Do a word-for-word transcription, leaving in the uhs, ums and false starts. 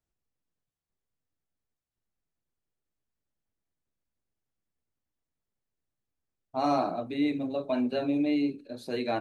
हाँ, अभी मतलब पंजाबी में ही सही गाना